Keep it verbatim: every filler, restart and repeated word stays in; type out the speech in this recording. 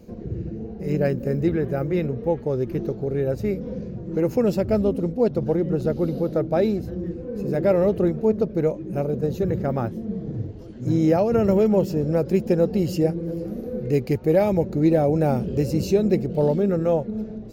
Era entendible también un poco de que esto ocurriera así, pero fueron sacando otro impuesto. Por ejemplo, se sacó el impuesto al país, se sacaron otros impuestos, pero las retenciones jamás. Y ahora nos vemos en una triste noticia de que esperábamos que hubiera una decisión de que por lo menos no